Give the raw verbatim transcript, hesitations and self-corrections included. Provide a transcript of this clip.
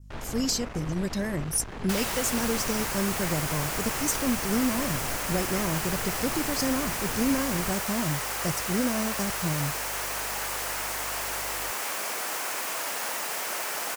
Free shipping and returns. Make this Mother's Day unforgettable with a kiss from Blue Nile. Right now, get up to fifty percent off with Blue Nile dot com. That's Blue Nile dot com.